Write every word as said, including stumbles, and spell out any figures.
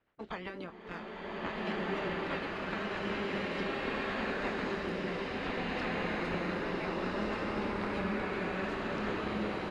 관련이 없다. 아니면 퀄리티가